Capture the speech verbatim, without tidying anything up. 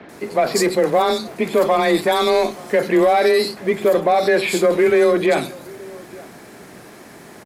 Vasile Părvan, Victor Panaiteanu, Căprioarei, Victor Babeș și Dobrilă Eugen.